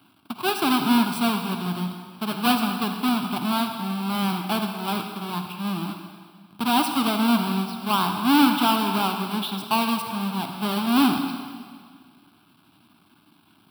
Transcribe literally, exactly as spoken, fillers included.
Of course I don't mean to say here, Libby, that it wasn't a good thing to get Martha and the man out of the light for the afternoon. But as for that Indians, why, you know jolly well that Lucia's always coming back very late.